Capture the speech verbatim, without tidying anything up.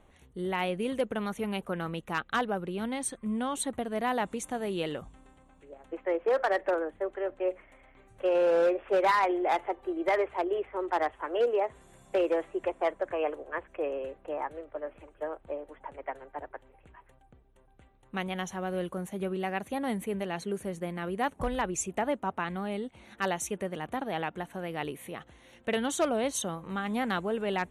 La edil de Promoción Económica, Alba Briones, no se perderá la pista de hielo. A pista de hielo para todos. Eu creo que que xeral as actividades ali son para as familias, pero sí que é certo que hai algunhas que, que a min, por exemplo, eh, gustame tamén para participar. Mañana sábado el Concello Vilagarciano enciende las luces de Navidad con la visita de Papá Noel a las siete de la tarde a la Plaza de Galicia. Pero no solo eso, mañana vuelve la